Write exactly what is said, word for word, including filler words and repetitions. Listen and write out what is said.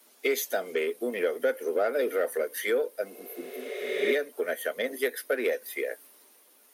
És també un lloc de trobada i reflexió en què confluïen coneixements i experiències.